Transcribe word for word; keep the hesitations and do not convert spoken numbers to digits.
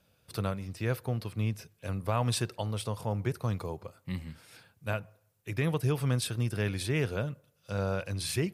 of er nou een E T F komt of niet. En waarom is dit anders dan gewoon Bitcoin kopen? Mm-hmm. Nou, ik denk wat heel veel mensen zich niet realiseren, uh, en zeker